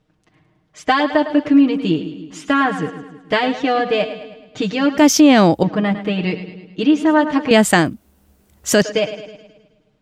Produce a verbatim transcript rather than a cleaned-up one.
スタートアップコミュニティスターズ代表で起業家支援を行っている入澤拓也さん、そして